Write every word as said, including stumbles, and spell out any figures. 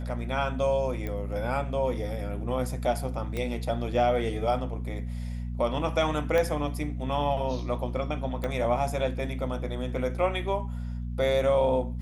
caminando y ordenando y en algunos de esos casos también echando llave y ayudando, porque cuando uno está en una empresa, uno, uno lo contratan como que, mira, vas a ser el técnico de mantenimiento electrónico, pero